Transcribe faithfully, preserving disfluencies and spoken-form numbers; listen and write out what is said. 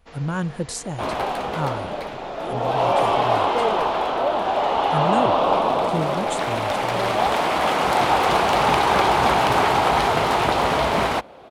A man had sat high in the water of light, and lo, he watched the water.